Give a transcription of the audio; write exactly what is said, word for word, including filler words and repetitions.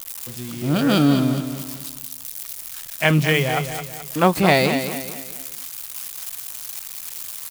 Mm. M J F. Okay. okay.